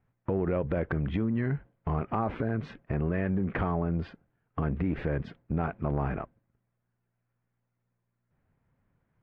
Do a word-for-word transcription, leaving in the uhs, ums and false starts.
Odell Beckham Junior on offense and Landon Collins on defense, not in the lineup.